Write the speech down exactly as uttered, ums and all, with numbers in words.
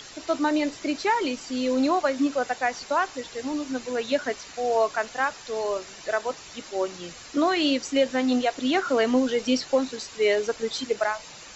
В тот момент встречались, и у него возникла такая ситуация, что ему нужно было ехать по контракту работать в Японии. Ну и вслед за ним я приехала, и мы уже здесь в консульстве заключили брак.